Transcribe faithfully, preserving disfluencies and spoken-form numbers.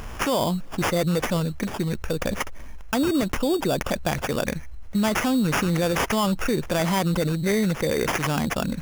"Cool," he said in a tone of good-humored protest. "I needn't have told you I'd kept back your letter. My telling you seems rather strong proof that I hadn't any very nefarious designs on you."